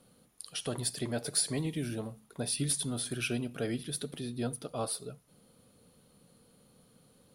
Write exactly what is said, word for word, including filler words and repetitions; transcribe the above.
что они стремятся к смене режима, к насильственному свержению правительства президента Асада.